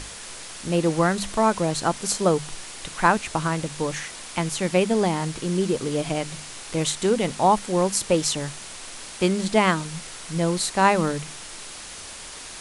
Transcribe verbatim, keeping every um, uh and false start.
made a worm's progress up the slope to crouch behind a bush and survey the land immediately ahead. There stood an off-world spacer, fins down, nose skyward.